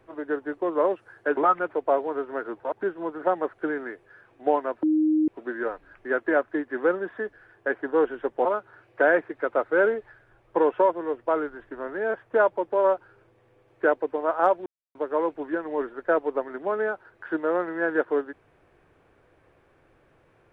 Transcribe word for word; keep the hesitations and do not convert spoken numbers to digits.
Ο βικερτικός λαός ελάνε το παγόνες μέχρι το απίσμο ότι θα μας κρίνει μόνο από το σκουπιδιών. Γιατί αυτή η κυβέρνηση έχει δώσει σε πολλά, τα έχει καταφέρει προς όφελος πάλι της κοινωνίας και από τώρα και από τον Αύγουστο, το καλό που βγαίνουμε οριστικά από τα μνημόνια, ξημερώνει μια διαφορετική.